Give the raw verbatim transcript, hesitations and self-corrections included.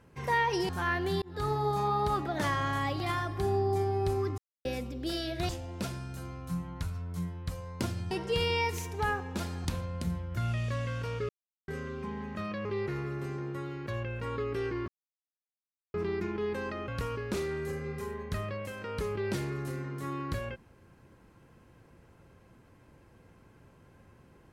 Добрая будет беречь детство.